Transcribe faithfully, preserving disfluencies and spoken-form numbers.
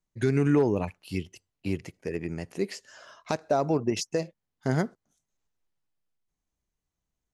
Gönüllü olarak girdik girdikleri bir Matrix. Hatta burada işte hı hı,